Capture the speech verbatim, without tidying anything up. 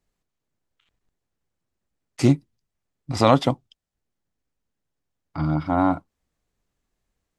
Sí, no son ocho. Ajá.